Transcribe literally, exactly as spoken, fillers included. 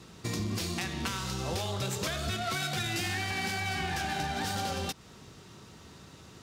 And I wanna spend it with you.